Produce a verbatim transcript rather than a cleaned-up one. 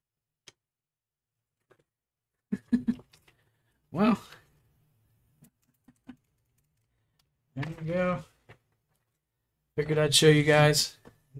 Well, there you go. Figured I'd show you guys